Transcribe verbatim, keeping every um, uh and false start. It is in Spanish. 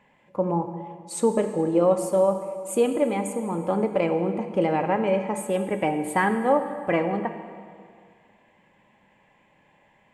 como súper curioso, siempre me hace un montón de preguntas que la verdad me deja siempre pensando, preguntas